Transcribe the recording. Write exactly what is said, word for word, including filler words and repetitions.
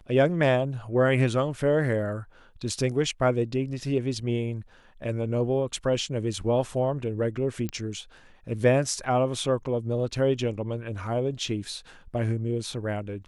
A young man, wearing his own fair hair, distinguished by the dignity of his mien and the noble expression of his well-formed and regular features, advanced out of a circle of military gentlemen and Highland chiefs by whom he was surrounded.